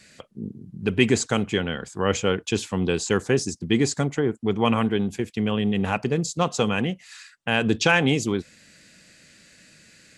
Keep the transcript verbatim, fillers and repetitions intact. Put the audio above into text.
the biggest country on earth. Russia, just from the surface, is the biggest country with one hundred fifty million inhabitants, not so many. Uh, the Chinese with